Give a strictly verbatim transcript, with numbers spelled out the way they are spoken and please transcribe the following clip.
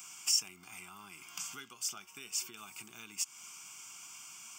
Same A I. Robots like this feel like an early...